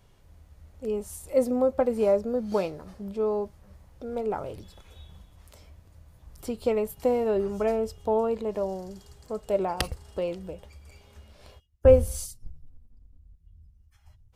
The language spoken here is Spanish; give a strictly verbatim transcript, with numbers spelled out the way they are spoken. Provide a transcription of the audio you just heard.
Es, es muy parecida, es muy buena. Yo me la vería. Si quieres te doy un breve spoiler o, o te la puedes ver. Pues